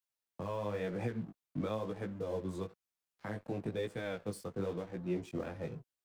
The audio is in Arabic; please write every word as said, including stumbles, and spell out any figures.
اه يعني بحب اه بحب اه بالظبط، حاجة تكون كده إيه فيها قصة كده والواحد يمشي معاها يعني.